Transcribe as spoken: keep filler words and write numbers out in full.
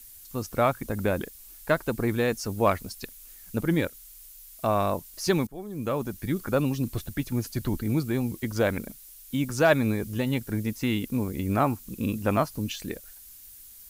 страх и так далее. Как это проявляется в важности? Например, все мы помним, да, вот этот период, когда нам нужно поступить в институт, и мы сдаем экзамены. И экзамены для некоторых детей, ну и нам, для нас в том числе,